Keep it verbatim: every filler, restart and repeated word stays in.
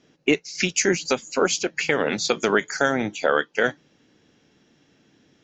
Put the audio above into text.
It features the first appearance of the recurring character